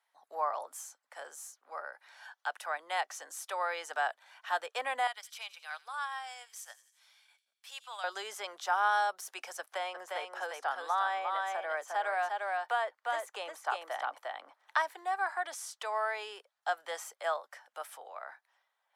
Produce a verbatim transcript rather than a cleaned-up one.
worlds, because we're up to our necks in stories about how the internet is changing our lives, and people are losing jobs because of things, things they post, they post online, et cetera, et cetera, et cetera. But, but this GameStop, this GameStop thing, thing, I've never heard a story of this ilk before.